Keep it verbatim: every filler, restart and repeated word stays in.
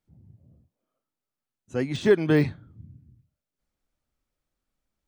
Say, you shouldn't be.